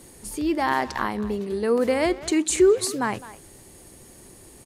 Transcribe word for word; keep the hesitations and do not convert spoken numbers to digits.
See that I'm being loaded to choose my